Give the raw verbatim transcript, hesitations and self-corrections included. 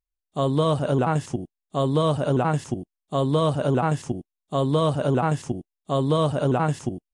الله العفو، الله العفو، الله العفو، الله العفو، الله العفو.